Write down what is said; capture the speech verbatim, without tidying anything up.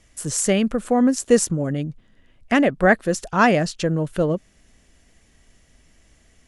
It's the same performance this morning. And at breakfast, I asked General Philip,